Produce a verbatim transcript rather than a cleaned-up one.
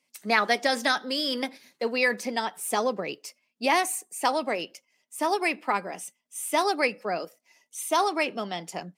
Now, that does not mean that we are to not celebrate. Yes, celebrate. Celebrate progress. Celebrate growth. Celebrate momentum.